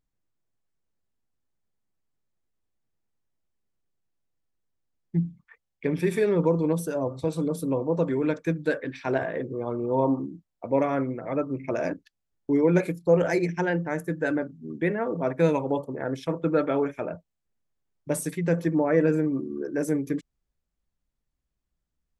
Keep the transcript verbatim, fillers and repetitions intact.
كان في فيلم برضه نفس أو مسلسل نفس اللخبطه، بيقول لك تبدا الحلقه يعني هو عباره عن عدد من الحلقات، ويقول لك اختار اي حلقه انت عايز تبدا ما بينها، وبعد كده لخبطهم، يعني مش شرط تبدا باول حلقه، بس في ترتيب معين لازم لازم تمشي.